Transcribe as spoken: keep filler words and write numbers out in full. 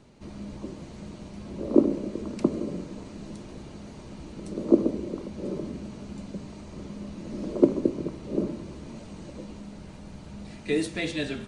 Okay, this patient has a